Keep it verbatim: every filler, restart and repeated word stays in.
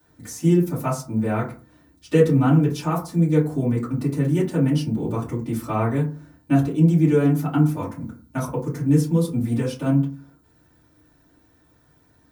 Exil verfassten Werk stellte Mann mit scharfzüngiger Komik und detaillierter Menschenbeobachtung die Frage nach der individuellen Verantwortung, nach Opportunismus und Widerstand